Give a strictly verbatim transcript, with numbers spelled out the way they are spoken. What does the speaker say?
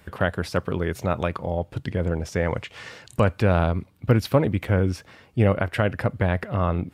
the crackers separately. It's not like all put together in a sandwich. But um, but it's funny because, you know, I've tried to cut back on